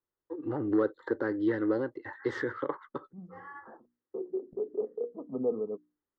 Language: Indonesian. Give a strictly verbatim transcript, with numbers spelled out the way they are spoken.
Membuat ketagihan banget ya, itu. Bener bener.